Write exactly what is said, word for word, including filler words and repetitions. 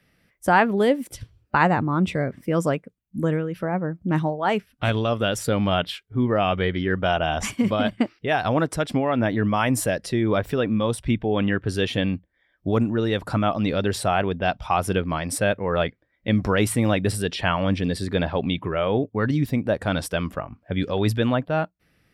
So I've lived by that mantra. It feels like literally forever, my whole life. I love that so much. Hoorah, baby, you're badass. But yeah, I want to touch more on that, your mindset too. I feel like most people in your position wouldn't really have come out on the other side with that positive mindset or like embracing like this is a challenge and this is going to help me grow. Where do you think that kind of stemmed from? Have you always been like that?